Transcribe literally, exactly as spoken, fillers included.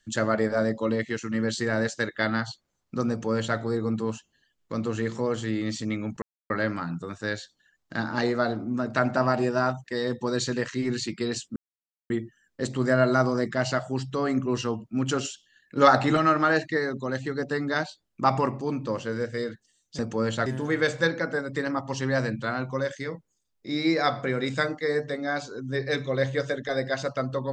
mucha variedad de colegios, universidades cercanas donde puedes acudir con tus, con tus hijos y sin ningún pro- problema. Entonces, a- hay va- tanta variedad que puedes elegir si quieres vi- estudiar al lado de casa justo, incluso muchos, lo, aquí lo normal es que el colegio que tengas va por puntos, es decir, se puede, si tú vives cerca te- tienes más posibilidad de entrar al colegio y a- priorizan que tengas de- el colegio cerca de casa tanto